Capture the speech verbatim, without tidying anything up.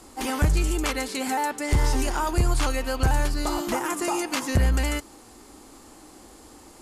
Young Reggie, he made that shit happen. She always on talk at the blast. Then I take it to the man.